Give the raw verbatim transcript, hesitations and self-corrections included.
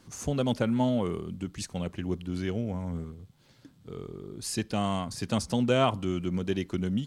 fondamentalement, euh, depuis ce qu'on appelait le Web deux point zéro, hein, euh, euh, c'est, un, c'est un standard de, de modèle économique